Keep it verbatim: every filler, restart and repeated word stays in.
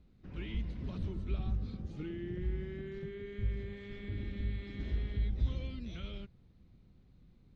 Prit patoufla,